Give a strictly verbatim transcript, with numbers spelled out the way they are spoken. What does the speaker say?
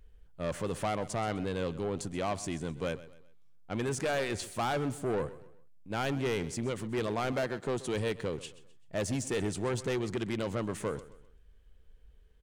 uh, for the final time, and then it'll go into the offseason. But, I mean, this guy is five and four, nine games. He went from being a linebacker coach to a head coach. As he said, his worst day was going to be November first.